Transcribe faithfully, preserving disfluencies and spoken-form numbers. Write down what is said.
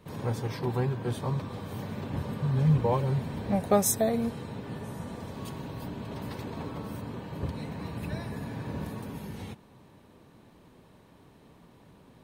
Essa chuva ainda, pessoal. Nem embora, né? Não consegue.